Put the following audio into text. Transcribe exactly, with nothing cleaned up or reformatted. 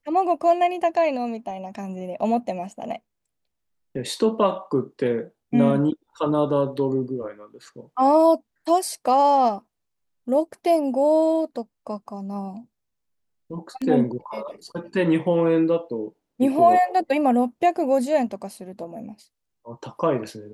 卵こんなに高いのみたいな感じで思ってましたね。え、いちパックってうん。何カナダドルぐらいなんですか？ああ、確かろくてんごとかかな。なのろくてんごか。で、それって日本円だと日いくら？本円だと今ろっぴゃくごじゅうえんとかすると思います。あ、高いですね。